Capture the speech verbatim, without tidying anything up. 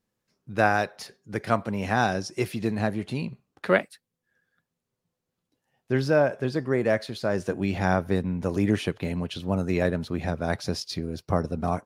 that the company has if you didn't have your team. Correct. There's a there's a great exercise that we have in the leadership game, which is one of the items we have access to as part of the